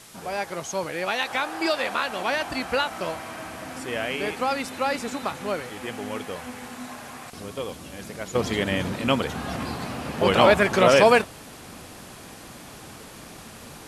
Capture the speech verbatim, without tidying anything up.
Vaya crossover, ¿eh? Vaya cambio de mano, vaya triplazo. Sí, ahí. De Travis Trice es un más nueve. Y tiempo muerto. Sobre todo, en este caso siguen en, en hombre. Otra bueno, vez el crossover.